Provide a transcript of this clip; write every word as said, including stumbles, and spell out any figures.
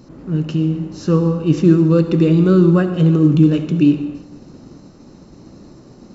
Okay, so if you were to be animal, what animal would you like to be?